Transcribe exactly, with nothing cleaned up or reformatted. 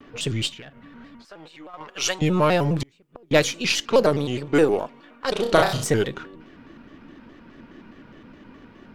Oczywiście. Sądziłam, że nie mają gdzie się podziać i szkoda mi ich było. A tu taki cyrk.